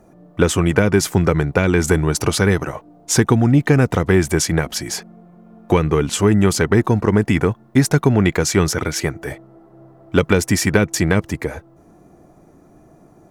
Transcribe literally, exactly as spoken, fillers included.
Las unidades fundamentales de nuestro cerebro se comunican a través de sinapsis. Cuando el sueño se ve comprometido, esta comunicación se resiente. La plasticidad sináptica